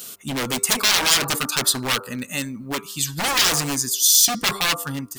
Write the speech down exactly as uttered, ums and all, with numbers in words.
you know, they take on a lot of different types of work. And, and what he's realizing is it's super hard for him to